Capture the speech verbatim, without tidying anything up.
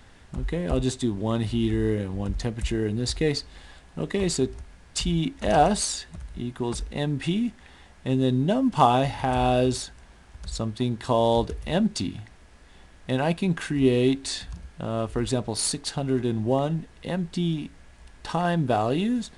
Okay, I'll just do one heater and one temperature in this case. Okay, so T S equals M P, and then NumPy has something called empty, and I can create uh, for example six hundred one empty time values,